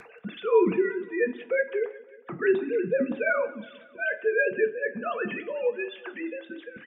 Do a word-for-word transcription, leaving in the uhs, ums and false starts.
The soldiers, the inspector, the prisoners themselves acted as if acknowledging all this to be necessary.